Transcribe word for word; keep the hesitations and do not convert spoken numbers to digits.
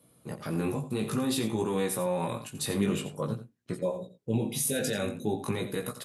그냥 받는 거? 그냥 그런 식으로 해서 좀 재미로 줬거든. 그래서 너무 비싸지 않고 금액대 딱